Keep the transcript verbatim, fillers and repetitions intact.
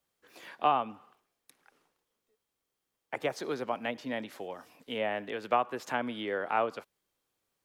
Um, I guess it was about nineteen ninety-four, and it was about this time of year. I was a